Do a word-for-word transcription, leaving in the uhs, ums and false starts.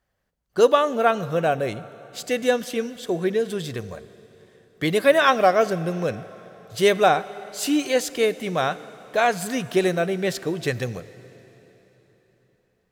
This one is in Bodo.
गोबां रां होनानै स्टेडियामसिम सौहैनो जुजिदोंमोन, बेनिखायनो आं रागा जोंदोंमोन जेब्ला सि एस के टीमआ गाज्रि गेलेनानै मेचखौ जेनदोंमोन।